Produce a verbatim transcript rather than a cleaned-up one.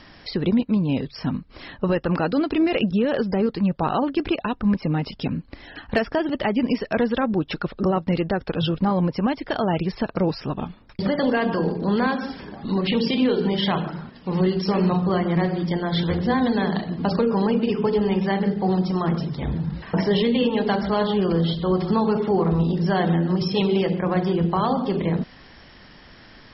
все время меняются. В этом году, например, ГИА сдают не по алгебре, а по математике. Рассказывает один из разработчиков, главный редактор журнала «Математика» Лариса Рослова. В этом году у нас, в общем, серьезный шаг в эволюционном плане развития нашего экзамена, поскольку мы переходим на экзамен по математике. К сожалению, так сложилось, что вот в новой форме экзамен мы семь лет проводили по алгебре.